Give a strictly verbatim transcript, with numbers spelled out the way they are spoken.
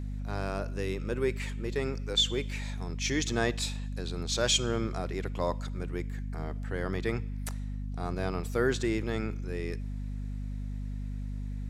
Uh, the midweek meeting this week on Tuesday night is in the session room at eight o'clock, midweek uh, prayer meeting. And then on Thursday evening, the